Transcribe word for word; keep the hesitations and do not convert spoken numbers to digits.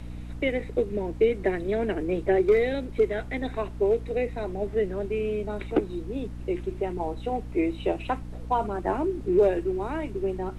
Pérez augmenté d'année en année. D'ailleurs, c'est dans un rapport tout récemment venant des Nations Unies qui fait mention que sur chaque trois madames, worldwide,